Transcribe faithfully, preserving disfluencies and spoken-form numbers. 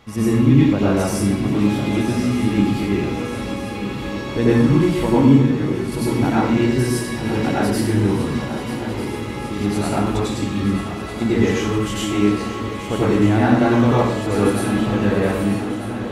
Diese Liebe verlassen und Jesus liebe ich will. Wenn du dich vor mir so ihn anbetest, wird alles gehören. Jesus antwortete ihm, in der Schrift steht, vor dem Herrn deinem Gott sollst du nicht unterwerfen,